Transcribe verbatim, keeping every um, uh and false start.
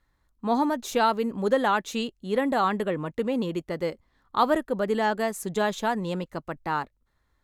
முகமது ஷாவின் முதல் ஆட்சி இரண்டு ஆண்டுகள் மட்டுமே நீடித்தது, அவருக்கு பதிலாக சுஜா ஷா நியமிக்கப்பட்டார்.